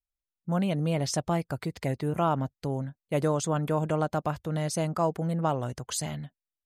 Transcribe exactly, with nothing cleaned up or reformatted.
Monien mielessä paikka kytkeytyy Raamattuun ja Joosuan johdolla tapahtuneeseen kaupungin valloitukseen.